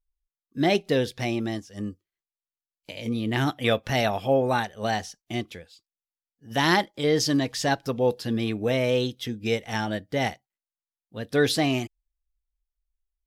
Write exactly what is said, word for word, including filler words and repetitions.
make those payments and and you know you'll pay a whole lot less interest. That isn't acceptable to me way to get out of debt. What they're saying,